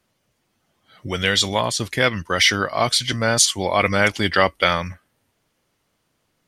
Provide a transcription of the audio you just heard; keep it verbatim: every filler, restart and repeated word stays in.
When there is a loss of cabin pressure, oxygen masks will automatically drop down.